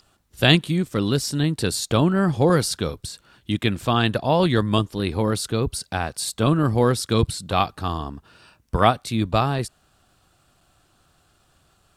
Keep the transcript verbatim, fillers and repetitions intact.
Thank you for listening to Stoner Horoscopes. You can find all your monthly horoscopes at stoner horoscopes dot com. Brought to you by